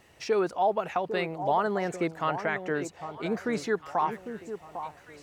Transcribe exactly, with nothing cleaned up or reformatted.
The show is all about helping lawn and landscape contractors increase your profit.